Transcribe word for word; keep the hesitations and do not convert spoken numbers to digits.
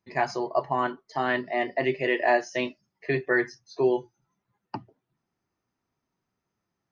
Newcastle upon Tyne and educated at Saint Cuthbert's School.